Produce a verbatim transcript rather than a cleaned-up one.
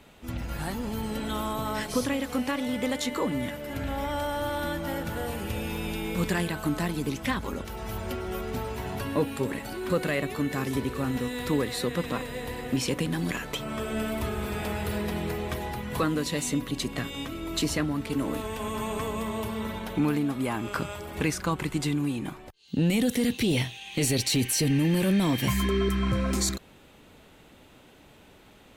Potrai raccontargli della cicogna. Potrai raccontargli del cavolo. Oppure potrai raccontargli di quando tu e il suo papà vi siete innamorati. Quando c'è semplicità, ci siamo anche noi. Mulino Bianco, riscopriti genuino. Neroterapia, esercizio numero nove.